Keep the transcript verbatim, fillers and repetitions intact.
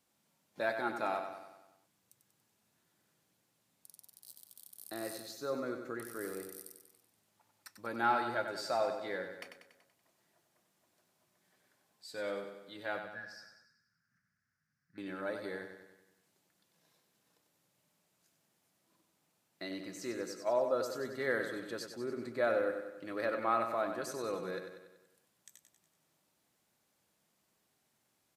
back on top, and it should still move pretty freely. But now you have this solid gear. So you have this unit right here, and you can see this, all those three gears, we've just glued them together. You know, we had to modify them just a little bit.